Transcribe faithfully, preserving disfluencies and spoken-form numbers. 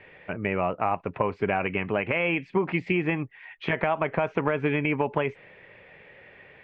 Maybe I'll, I'll have to post it out again. Be like, hey, it's spooky season. Check out my custom Resident Evil place.